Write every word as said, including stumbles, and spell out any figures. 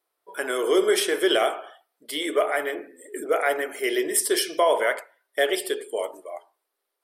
Eine römische Villa, die über einen, über einem hellenistischen Bauwerk errichtet worden war.